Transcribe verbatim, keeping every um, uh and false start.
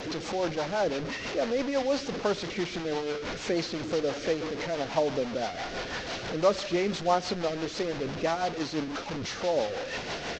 to forge ahead. And yeah, maybe it was the persecution they were facing for their faith that kind of held them back. And thus James wants them to understand that God is in control.